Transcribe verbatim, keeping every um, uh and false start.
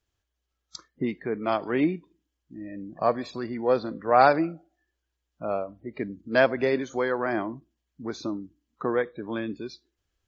He could not read, and obviously he wasn't driving. Uh, he could navigate his way around with some corrective lenses.